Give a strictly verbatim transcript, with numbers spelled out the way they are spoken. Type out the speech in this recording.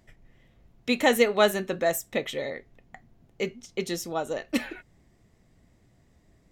because it wasn't the best picture. It it just wasn't.